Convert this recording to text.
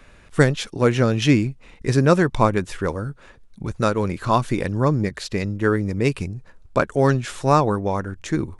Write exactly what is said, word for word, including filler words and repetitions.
French L'Agence is another potted thriller, with not only coffee and rum mixed in during the making, but orange flower water too.